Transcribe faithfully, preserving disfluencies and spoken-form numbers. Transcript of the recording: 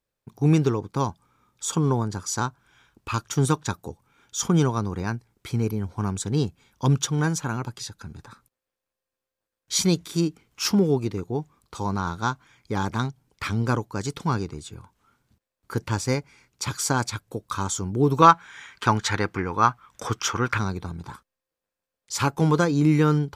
국민들로부터 손로원 작사, 박춘석 작곡, 손인호가 노래한 비 내리는 호남선이 엄청난 사랑을 받기 시작합니다. 신익희 추모곡이 되고 더 나아가 야당 당가로까지 통하게 되죠. 그 탓에 작사, 작곡, 가수 모두가 경찰에 불려가 고초를 당하기도 합니다. 사건보다 일 년